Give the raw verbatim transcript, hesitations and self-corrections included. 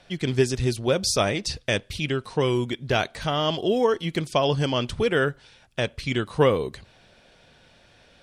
You can visit his website at peter krogh dot com, or you can follow him on Twitter at Peter Krogh.